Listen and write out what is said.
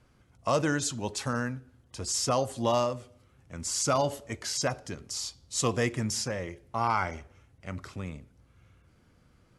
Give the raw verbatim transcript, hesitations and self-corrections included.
Others will turn to self-love and self-acceptance so they can say, I am clean.